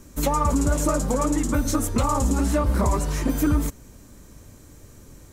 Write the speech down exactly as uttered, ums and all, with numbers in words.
Farben, deshalb wollen die Bitches blasen, ich hab Chaos. Ich will